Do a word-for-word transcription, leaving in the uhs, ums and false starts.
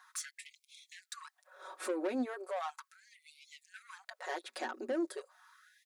concentrate and do it. For when you're gone, the bird will have no one to patch Captain Bill to.